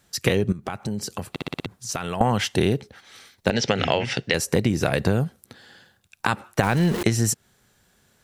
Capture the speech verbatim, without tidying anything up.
gelben Buttons auf dem Salon steht, dann ist man mhm. auf der Steady-Seite. Ab dann ist es